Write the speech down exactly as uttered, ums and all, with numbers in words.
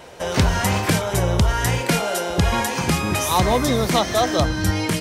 啊，农民有啥啥子？